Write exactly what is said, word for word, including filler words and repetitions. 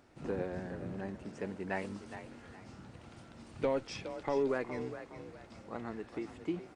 The nineteen seventy-nine Dodge Power Wagon one hundred fifty.